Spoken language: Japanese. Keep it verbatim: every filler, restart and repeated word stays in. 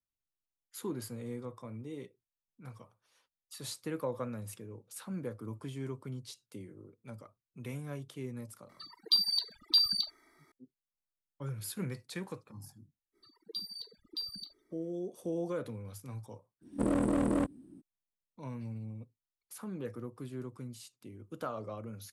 そうですね、映画館で、なんか、ちょ知ってるかわかんないんすけど、さんびゃくろくじゅうろくにちっていう、なんか、恋愛系のやつかな。あ、でもそれめっちゃ良かったんすよ。ほう邦画やと思います。なんかあの、さんびゃくろくじゅうろくにちっていう歌があるんす